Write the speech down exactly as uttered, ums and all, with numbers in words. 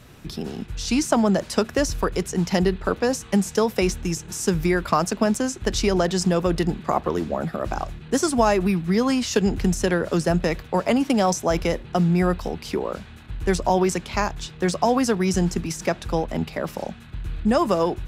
bikini. She's someone that took this for its intended purpose and still faced these severe consequences that she alleges Novo didn't properly warn her about. This is why we really shouldn't consider Ozempic or anything else like it a miracle cure. There's always a catch. There's always a reason to be skeptical and careful. Novo,